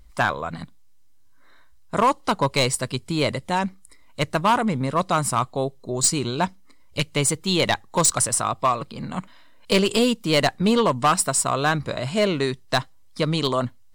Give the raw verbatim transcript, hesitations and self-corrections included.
tällainen. Rottakokeistakin tiedetään, että varmimmin rotan saa koukkuu sillä, ettei se tiedä, koska se saa palkinnon. Eli ei tiedä, milloin vastassa on lämpöä ja hellyyttä ja milloin